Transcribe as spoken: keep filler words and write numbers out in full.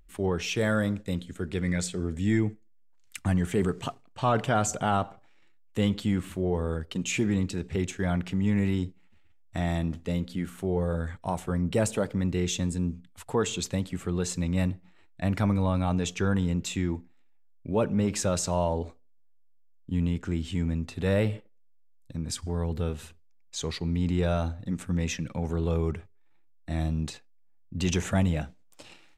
for sharing. Thank you for giving us a review on your favorite po- podcast app. Thank you for contributing to the Patreon community. And thank you for offering guest recommendations. And of course, just thank you for listening in and coming along on this journey into what makes us all uniquely human today in this world of social media, information overload, and digiphrenia.